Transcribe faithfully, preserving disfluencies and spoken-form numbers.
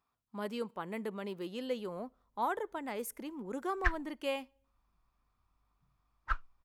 மதியம் பன்னெண்டு மணி வெயில்லயும் ஆர்டர் பண்ண ஐஸ்கிரீம் உருகாம வந்திருக்கே